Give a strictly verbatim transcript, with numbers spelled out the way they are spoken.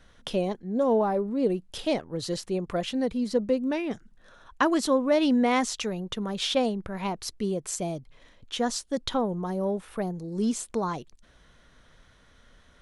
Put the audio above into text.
Can't, no, I really can't resist the impression that he's a big man. I was already mastering, to my shame, perhaps be it said, just the tone my old friend least liked.